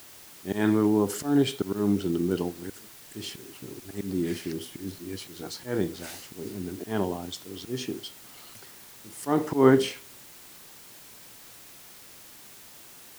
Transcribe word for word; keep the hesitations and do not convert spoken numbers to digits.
And we will furnish the rooms in the middle with issues. We'll name the issues, use the issues as headings, actually, and then analyze those issues. The front porch